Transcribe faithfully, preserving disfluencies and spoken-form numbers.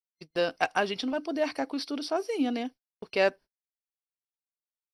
A a gente não vai poder arcar com isso tudo sozinha, né, porque é